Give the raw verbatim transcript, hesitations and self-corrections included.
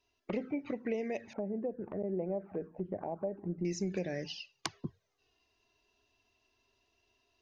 Rückenprobleme verhinderten eine längerfristige Arbeit in diesem Bereich.